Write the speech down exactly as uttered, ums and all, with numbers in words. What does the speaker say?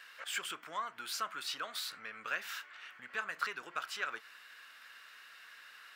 Sur ce point, de simples silences, même brefs, lui permettraient de repartir avec...